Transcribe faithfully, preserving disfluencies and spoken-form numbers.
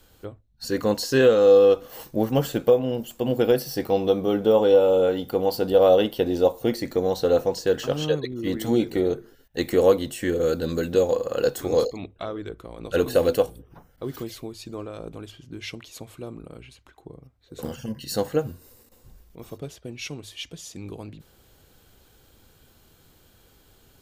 tu vois. C'est quand tu sais, euh... bon, moi je sais pas mon, c'est pas mon préféré, c'est c'est quand Dumbledore et, euh, il commence à dire à Harry qu'il y a des Horcruxes, il commence à la fin tu sais, à le chercher Ah avec oui, lui et oui, tout, et oui, d'accord. que, et que Rogue il tue euh, Dumbledore euh, à la Ah non, tour, euh, c'est pas mon. Ah oui, d'accord. Ah non, à c'est pas mon l'observatoire. préféré. Ah oui, quand ils sont aussi dans la dans l'espèce de chambre qui s'enflamme, là, je sais plus quoi. C'est Un ça? film qui s'enflamme. Enfin, pas, c'est pas une chambre, c'est- je sais pas si c'est une grande bibliothèque.